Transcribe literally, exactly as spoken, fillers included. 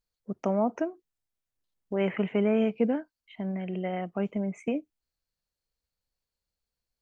والطماطم وفلفلاية كده عشان الفيتامين سي.